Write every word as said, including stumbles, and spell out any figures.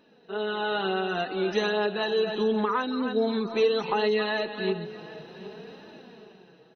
جادلتم عنهم في الحياة